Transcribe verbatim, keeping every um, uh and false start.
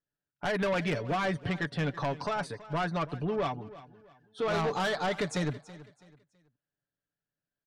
I had no idea. Why is Pinkerton a cult classic? Why is not the Blue Album? So well, I, I, I could say the...